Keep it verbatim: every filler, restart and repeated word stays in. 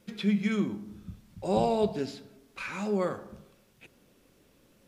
to you all this power